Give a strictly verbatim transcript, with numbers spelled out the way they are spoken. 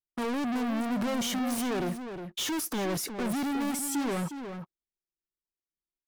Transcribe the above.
В холодном, немигающем взоре чувствовалась уверенная сила.